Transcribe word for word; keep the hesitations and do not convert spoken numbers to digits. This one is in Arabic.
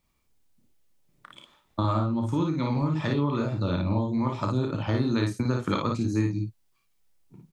آه، المفروض الجمهور الحقيقي هو اللي يحضر، يعني هو الجمهور الحض الحقيقي اللي هيسندك في الأوقات اللي زي دي.